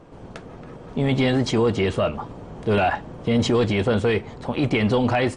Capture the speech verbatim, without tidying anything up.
因为今天是期货结算嘛，对不对？今天期货结算，所以从一点钟开始